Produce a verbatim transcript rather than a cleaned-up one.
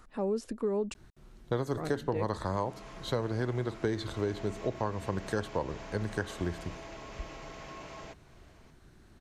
How was the girl? Nadat we de kerstboom hadden gehaald, zijn we de hele middag bezig geweest met het ophangen van de kerstballen en de kerstverlichting.